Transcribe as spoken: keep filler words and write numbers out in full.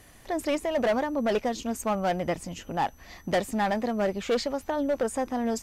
శ్రీశైల బ్రహ్మరాంబ మల్లికార్జున స్వామి వారిని దర్శించుకున్నారు. దర్శనానంతరం వారికి శేషవస్త్రాలను ప్రసాదాలను